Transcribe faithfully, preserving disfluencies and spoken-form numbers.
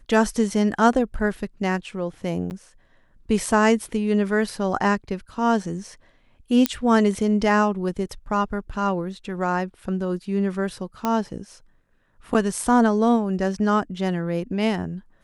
just as in other perfect natural things, besides the universal active causes, each one is endowed with its proper powers derived from those universal causes. For the sun alone does not generate man,